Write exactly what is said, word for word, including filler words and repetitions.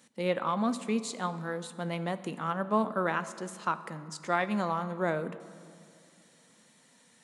They had almost reached Elmhurst when they met the Honorable Erastus Hopkins driving along the road.